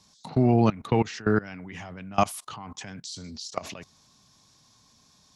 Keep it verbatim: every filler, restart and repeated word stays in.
cool and kosher and we have enough contents and stuff like